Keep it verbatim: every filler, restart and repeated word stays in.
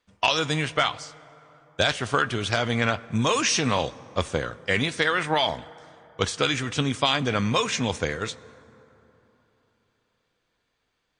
other than your spouse. That's referred to as having an emotional affair. Any affair is wrong, but studies routinely find that emotional affairs